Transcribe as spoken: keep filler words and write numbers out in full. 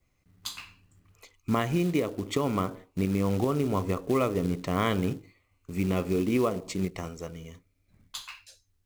Mahindi ya kuchoma ni miongoni mwa vyakula vya mitaani vinavyoliwa nchini Tanzania.